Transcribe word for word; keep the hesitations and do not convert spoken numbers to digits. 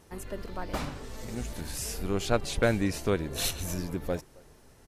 pentru balet? Nu știu, vreo șaptesprezece ani de istorie, de, de